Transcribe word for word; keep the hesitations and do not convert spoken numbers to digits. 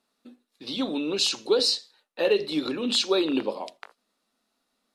D yiwen n useggas ara d-yeglun s wayen nebɣa.